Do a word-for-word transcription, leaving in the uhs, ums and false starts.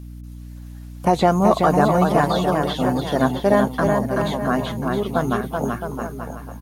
تجمع آدم‌هایی که از شغلشون متنفرن اما پشت مجبور و محکوم.